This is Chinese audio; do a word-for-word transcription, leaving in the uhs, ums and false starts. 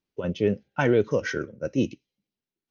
冠军艾瑞克·史隆的弟弟。